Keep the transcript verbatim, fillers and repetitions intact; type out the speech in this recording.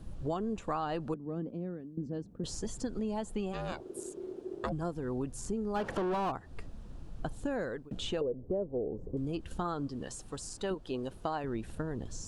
One tribe would run errands as persistently as the ants. Another would sing like the lark. A third would show a devil's innate fondness for stoking a fiery furnace.